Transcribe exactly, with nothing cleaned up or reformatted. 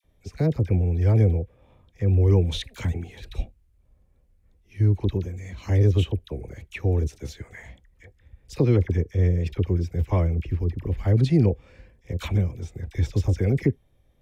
ですかね、建物の屋根の模様もしっかり見えるということでね、ハイレゾショットもね強烈ですよね。さあというわけで、えー、一通りですねファーウェイの ピーフォーティー プロ ファイブジー のカメラのですねテスト撮影の結